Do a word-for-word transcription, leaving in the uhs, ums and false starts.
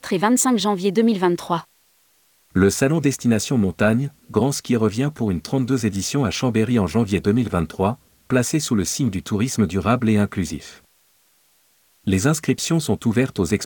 et vingt-cinq janvier deux mille vingt-trois. Le salon Destination Montagne, Grand Ski revient pour une trente-deuxième édition à Chambéry en janvier deux mille vingt-trois, placé sous le signe du tourisme durable et inclusif. Les inscriptions sont ouvertes aux exposants